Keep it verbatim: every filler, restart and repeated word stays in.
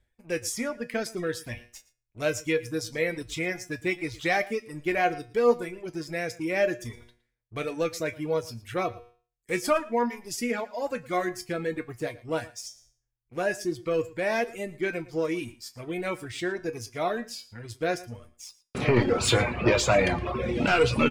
that sealed the customer's fate. Les gives this man the chance to take his jacket and get out of the building with his nasty attitude, but it looks like he wants some trouble. It's heartwarming to see how all the guards come in to protect Les. Les is both bad and good employees, but we know for sure that his guards are his best ones. Here you go, sir. Yes, I am. Not as